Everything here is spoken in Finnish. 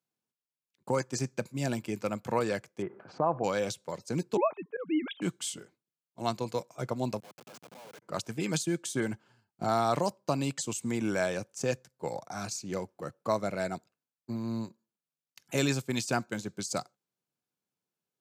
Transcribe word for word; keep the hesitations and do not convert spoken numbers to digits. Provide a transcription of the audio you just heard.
koitti sitten mielenkiintoinen projekti Savo Esports. Ja nyt tullaan sitten jo viime syksyyn. Ollaan tultu aika monta vuotta vauhdikkaasti. Viime syksyyn ää, Rotta, Nixus, Mille ja Z K S-joukkue kavereina. Mm, Elisa Finnish Championshipissa